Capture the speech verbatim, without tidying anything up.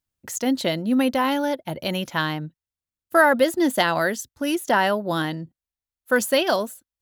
extension, you may dial it at any time. For our business hours, please dial one. For sales,